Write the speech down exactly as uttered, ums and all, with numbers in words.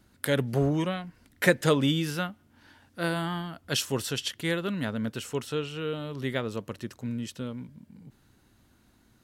carbura, catalisa uh, as forças de esquerda, nomeadamente as forças uh, ligadas ao Partido Comunista